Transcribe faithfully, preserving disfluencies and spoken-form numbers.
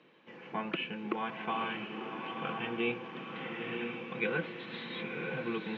function Wi-Fi start handy. Okay, let's have a look and